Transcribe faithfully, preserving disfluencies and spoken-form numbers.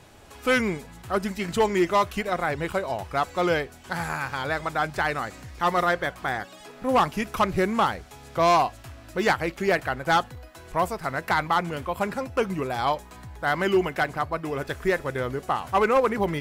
ซึ่งเอาจริงๆช่วงนี้ก็คิดอะไรไม่ค่อยออกครับก็เลยหาแรงบันดาลใจหน่อยทำอะไรแปลกๆระหว่างคิดคอนเทนต์ใหม่ก็ไม่อยากให้เครียดกันนะครับเพราะสถานการณ์บ้านเมืองก็ค่อนข้างตึงอยู่แล้วแต่ไม่รู้เหมือนกันครับว่าดูแล้วจะเครียดกว่าเดิมหรือเปล่าเอาเป็นว่าวันนี้ผมมี